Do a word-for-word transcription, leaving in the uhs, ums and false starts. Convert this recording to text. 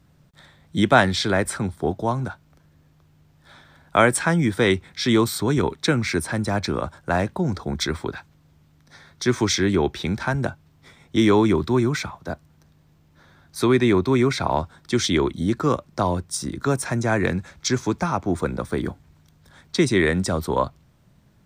一半是来蹭佛光的，而参与费是由所有正式参加者来共同支付的。支付时有平摊的，也有有多有少的。所谓的有多有少，就是有一个到几个参加人支付大部分的费用，这些人叫做